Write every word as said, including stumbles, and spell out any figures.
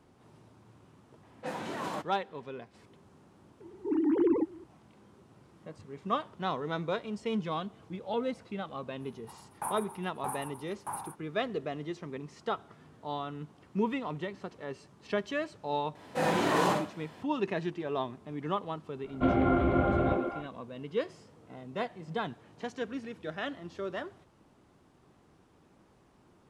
Right over left. That's a brief knot. Now remember, in Saint John, we always clean up our bandages. Why we clean up our bandages is to prevent the bandages from getting stuck on moving objects such as stretchers or which may pull the casualty along, and we do not want further injury. So now we clean up our bandages, and that is done. Chester, please lift your hand and show them.